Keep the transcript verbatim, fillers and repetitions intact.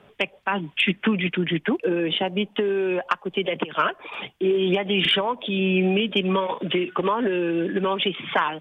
pas du tout, du tout, du tout. Euh, j'habite euh, à côté d'un terrain et il y a des gens qui mettent des, man- des comment le, le manger sale.